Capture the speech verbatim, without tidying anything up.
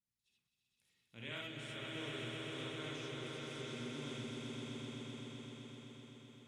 Реальность, которая